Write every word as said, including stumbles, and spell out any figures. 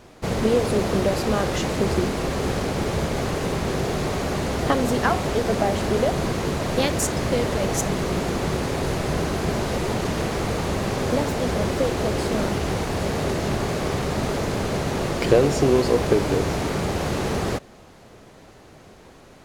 Wir suchen das Magische für Sie. Haben Sie auch Ihre Beispiele? Jetzt Bildwechsel. Lastig auf Bildplex hören. Grenzenlos auf Bildplex.